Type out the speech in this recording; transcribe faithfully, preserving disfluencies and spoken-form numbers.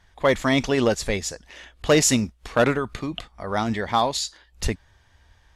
Quite frankly, let's face it, placing predator poop around your house to